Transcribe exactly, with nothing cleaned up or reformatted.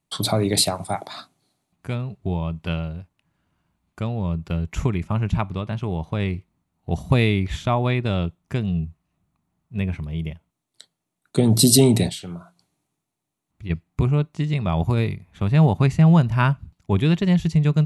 吐槽的一个想法吧。跟我的跟我的处理方式差不多，但是我会我会稍微的更那个什么一点，更激进一点是吗？也不是说激进吧，我会首先我会先问他，我觉得这件事情就跟